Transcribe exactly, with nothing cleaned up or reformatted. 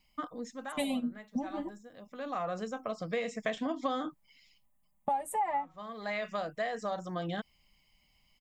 um em cima da hora, Sim. né? Tipo assim, ela, às Uhum. vezes- eu falei, Laura, às vezes a próxima vez você fecha uma van, Pois a é. van leva dez horas da manhã,